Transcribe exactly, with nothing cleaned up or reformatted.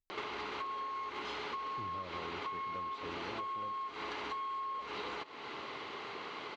हाँ भाई एकदम सही है मतलब